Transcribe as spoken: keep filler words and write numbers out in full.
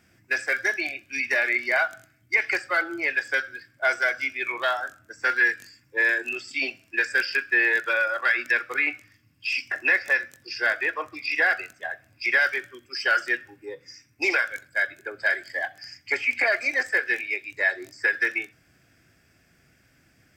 لەسەردەمی دوو ئیدارەیە یەک کەسمان نییە لەسەر ئازادی بیرڕان لەسەر نووسین لەسەر شت بە ڕای دەربڕین نەک هەر ژابێ بەڵکو جیرابێت یانی جیرابێت و تووشی ئازیەت بوو بێ نیمانە لەو تاریخەیە کەچی کاگەی لە سەردەمی یەک ئیدارەی سەردەمی